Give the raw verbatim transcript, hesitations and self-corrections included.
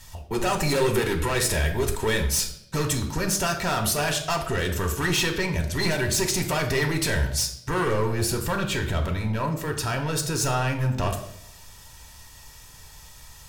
without the elevated price tag with Quince. Go to quince.com slash upgrade for free shipping and three sixty-five day returns. Burrow is a furniture company known for timeless design and thoughtful.